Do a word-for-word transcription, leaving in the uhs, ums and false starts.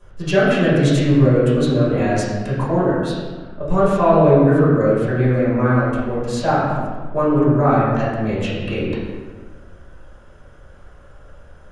The junction of these two roads was known as the Corners. Upon following River Road for nearly a mile toward the south, one would arrive at the mansion gate.